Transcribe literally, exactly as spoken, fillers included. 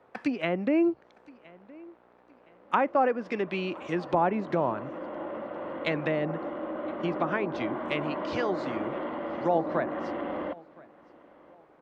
The ending? I thought it was going to be his body's gone, and then he's behind you, and he kills you. Roll credits.